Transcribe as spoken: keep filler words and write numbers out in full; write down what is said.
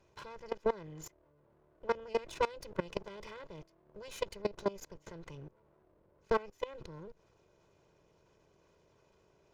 positive ones. When we are trying to break a bad habit, we should to replace with something. For example,